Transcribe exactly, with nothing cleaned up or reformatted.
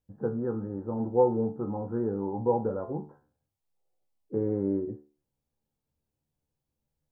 c'est-à-dire les endroits où on peut manger au bord de la route. Et